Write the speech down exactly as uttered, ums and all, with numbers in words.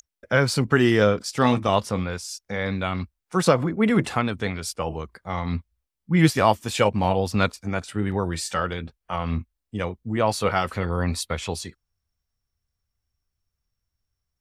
I have some pretty uh, strong thoughts on this. And um, first off, we, we do a ton of things at Spellbook. Um, we use the off-the-shelf models, and that's and that's really where we started. Um, you know, we also have kind of our own specialty